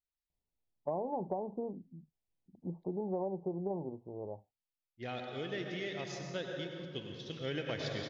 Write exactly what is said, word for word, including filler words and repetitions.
Aynen sanki istediğim zaman içebiliyorum gibi sigara. Ya öyle diye aslında iyi kurtulmuşsun, öyle başlıyorsun